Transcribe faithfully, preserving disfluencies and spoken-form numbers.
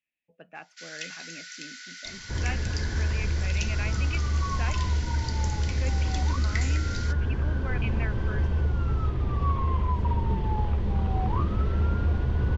but that's where having a team comes in. That's really exciting, and I think it's such good peace of mind for people who are in their first